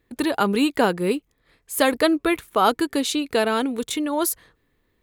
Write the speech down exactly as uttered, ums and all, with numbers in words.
نیبرِمن امریکہ گٔیہ سڑکن پیٹھ فاقہ کشی کران وٕچھنۍ اوس